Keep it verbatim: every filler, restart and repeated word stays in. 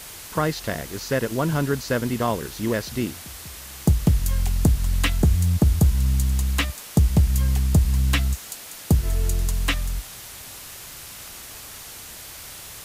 Price tag is set at one hundred seventy dollars U S D.